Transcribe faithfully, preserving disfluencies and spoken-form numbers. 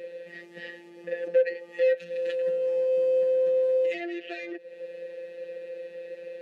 Anything